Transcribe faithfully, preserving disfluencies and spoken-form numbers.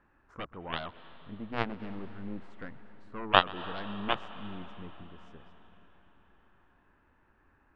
slept a while, and began again with renewed strength, so loudly that I must needs make you desist.